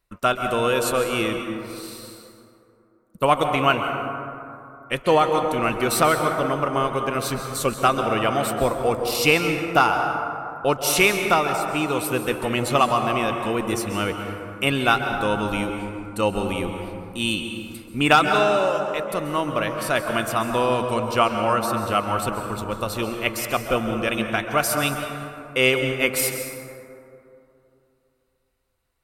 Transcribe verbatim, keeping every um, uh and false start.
y todo eso, y esto va a continuar. Esto va a continuar. Dios sabe cuántos nombres van a continuar soltando, pero llevamos por ochenta, ochenta despidos desde el comienzo de la pandemia del COVID diecinueve en la W W E. Mirando estos nombres, ¿sabes? Comenzando con John Morrison. John Morrison, por supuesto, ha sido un ex campeón mundial en Impact Wrestling, eh, un ex